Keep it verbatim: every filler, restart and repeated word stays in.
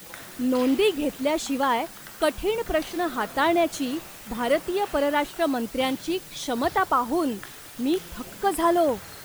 नोंदी घेतल्याशिवाय कठीण प्रश्न हाताळण्याची भारतीय परराष्ट्र मंत्र्यांची क्षमता पाहून मी थक्क झालो.